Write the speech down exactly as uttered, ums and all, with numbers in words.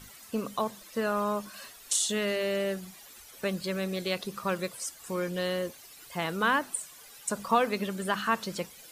im o to, czy będziemy mieli jakikolwiek wspólny temat, cokolwiek, żeby zahaczyć, jak